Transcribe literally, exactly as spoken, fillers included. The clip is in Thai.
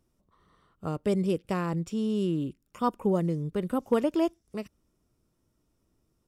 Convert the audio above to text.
เอ่อเป็นเหตุการณ์ที่ครอบครัวหนึ่งเป็นครอบครัวเล็กๆนะคะ